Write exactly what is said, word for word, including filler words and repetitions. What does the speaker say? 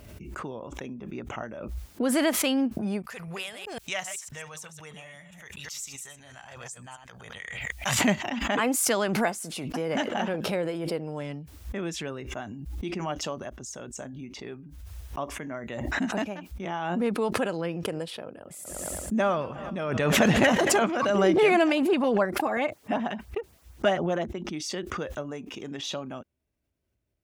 cool thing to be a part of. Was it a thing you could win? Yes, there was a winner for each season, and I was not the winner. I'm still impressed that you did it. I don't care that you didn't win. It was really fun. You can watch old episodes on YouTube. Alt for Norge. Okay. Yeah. Maybe we'll put a link in the show notes. No, no, don't put a, don't put a link. You're going to make people work for it. But what I think you should put a link in the show notes